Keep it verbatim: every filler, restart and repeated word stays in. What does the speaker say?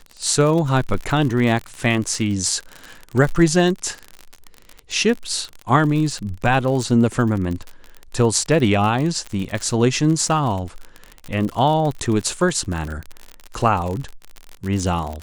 So hypochondriac fancies represent ships, armies, battles in the firmament, till steady eyes the exhalation solve, and all to its first matter, cloud, resolve.